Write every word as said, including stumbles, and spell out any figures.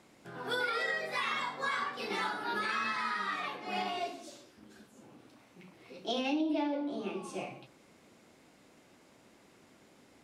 Who's that walking over my bridge? Annie Goat answered.